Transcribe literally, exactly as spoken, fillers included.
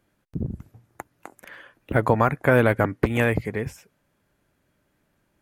La comarca de la Campiña de Jerez.